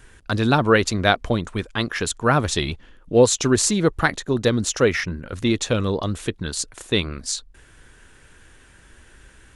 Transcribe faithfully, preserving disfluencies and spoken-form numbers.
and elaborating that point with anxious gravity was to receive a practical demonstration of the eternal unfitness of things.